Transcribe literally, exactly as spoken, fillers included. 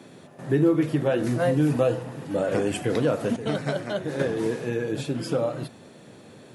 Benobeki bai, bai, bai, ba, espero jaten. Xentza...